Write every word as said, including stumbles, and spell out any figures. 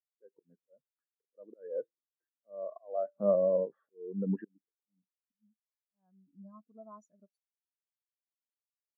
komise, to pravda je, ale nemůže být. Měla podle vás Evropská